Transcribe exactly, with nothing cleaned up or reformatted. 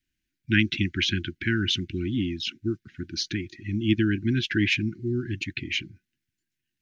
nineteen percent of Paris employees work for the state in either administration or education.